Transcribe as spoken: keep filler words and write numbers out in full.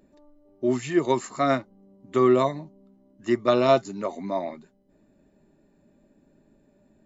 au vieux refrain dolent des ballades normandes.